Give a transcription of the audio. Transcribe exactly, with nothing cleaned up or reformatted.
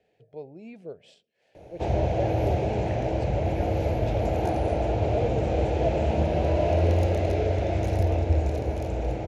believers, which meant that belief was going out to teach.